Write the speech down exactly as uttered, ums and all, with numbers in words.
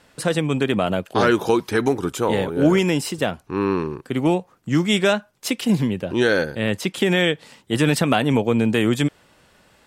사신 분들이 많았고. 아유, 거의 대부분 그렇죠. 예, 예. 오 위는 시장. 음. 그리고 육 위가 치킨입니다. 예. 예, 치킨을 예전에 참 많이 먹었는데 요즘